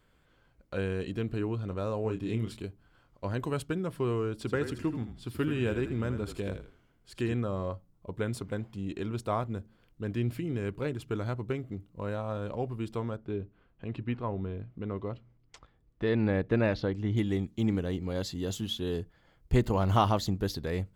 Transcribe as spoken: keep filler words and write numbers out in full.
øh, i den periode, han har været over i det engelske. Og han kunne være spændende at få øh, tilbage, tilbage til klubben. klubben. Selvfølgelig er det ikke en mand, der skal, skal ind og, og blande sig blandt de elleve startende. Men det er en fin øh, breddespiller her på bænken, og jeg er overbevist om, at øh, han kan bidrage med, med noget godt. Den, øh, den er jeg så ikke lige helt enig med dig i, må jeg sige. Jeg synes, øh, Pedro han har haft sine bedste dage.